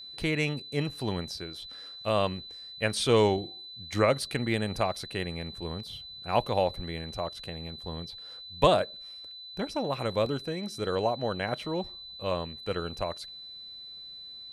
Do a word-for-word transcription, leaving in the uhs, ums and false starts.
intoxicating influences. Um, and so drugs can be an intoxicating influence. Alcohol can be an intoxicating influence. But there's a lot of other things that are a lot more natural um, that are intoxicating.